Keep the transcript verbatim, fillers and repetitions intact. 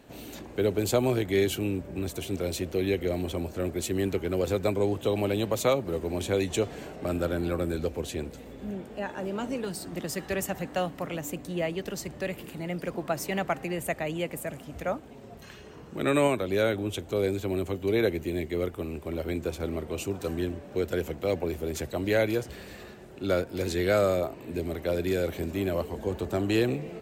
pero pensamos de que es un, una situación transitoria que vamos a mostrar un crecimiento que no va a ser tan robusto como el año pasado, pero como se ha dicho, va a andar en el orden del dos por ciento. Además de los, de los sectores afectados por la sequía, ¿hay otros sectores que generen preocupación a partir de esa caída que se registró? Bueno, no, en realidad algún sector de la industria manufacturera que tiene que ver con, con las ventas al Mercosur también puede estar afectado por diferencias cambiarias. La, la llegada de mercadería de Argentina a bajos costos también.